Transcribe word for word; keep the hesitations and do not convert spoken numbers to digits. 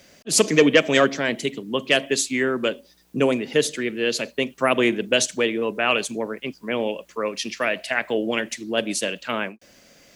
It's something that we definitely are trying to take a look at this year, but knowing the history of this, I think probably the best way to go about it is more of an incremental approach and try to tackle one or two levies at a time.